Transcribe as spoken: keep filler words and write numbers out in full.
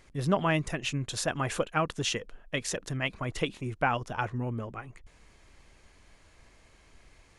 It is not my intention to set my foot out of the ship, except to make my take-leave bow to Admiral Milbank.